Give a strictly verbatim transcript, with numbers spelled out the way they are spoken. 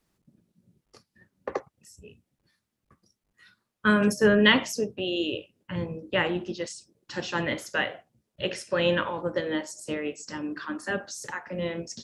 Let's see. Um, so next would be, and yeah, you could just touch on this, but explain all of the necessary STEM concepts, acronyms,